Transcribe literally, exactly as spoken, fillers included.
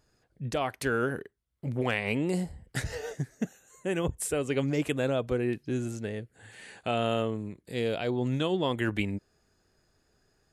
Doctor Wang. I know it sounds like I'm making that up, but it is his name. Um, I will no longer be